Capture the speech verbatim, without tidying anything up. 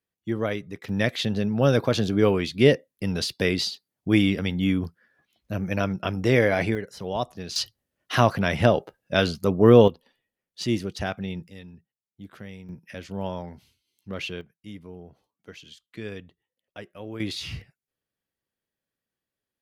you're right, the connections. And one of the questions we always get in the space, we, I mean, you, um, and I'm, I'm there, I hear it so often, is how can I help? As the world sees what's happening in Ukraine as wrong, Russia evil versus good, I always